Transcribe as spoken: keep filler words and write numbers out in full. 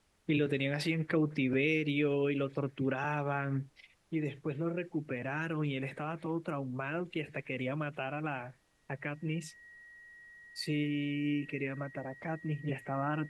y lo tenían así en cautiverio y lo torturaban y después lo recuperaron y él estaba todo traumado que hasta quería matar a la a Katniss. Sí, quería matar a Katniss, ya estaba